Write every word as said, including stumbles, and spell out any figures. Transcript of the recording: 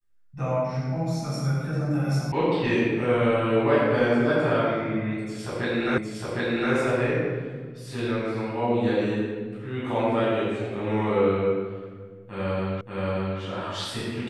Donc, je pense que ça serait très intéressant. Ok, euh, ouais, ben là, t'as, hum, ça s'appelle Na- ça s'appelle Nazaré. C'est l'un des endroits où il y a les plus grandes vagues qui sont vraiment, euh, euh, euh, je- alors je sais plus